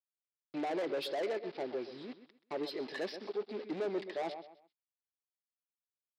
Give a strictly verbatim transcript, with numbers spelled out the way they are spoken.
In meiner übersteigerten Fantasie habe ich Interessengruppen immer mit Graf